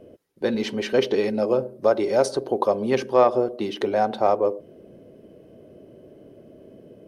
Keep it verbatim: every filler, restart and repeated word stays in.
Wenn ich mich recht erinnere, war die erste Programmiersprache, die ich gelernt habe